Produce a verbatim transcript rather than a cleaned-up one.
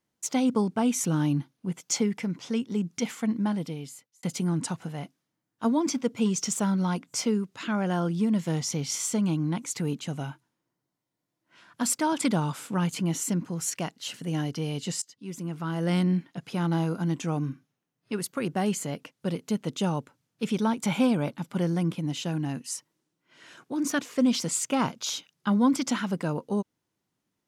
stable bass line with two completely different melodies sitting on top of it. I wanted the piece to sound like two parallel universes singing next to each other. I started off writing a simple sketch for the idea, just using a violin, a piano and a drum. It was pretty basic, but it did the job. If you'd like to hear it, I've put a link in the show notes. Once I'd finished the sketch, I wanted to have a go at orchestration.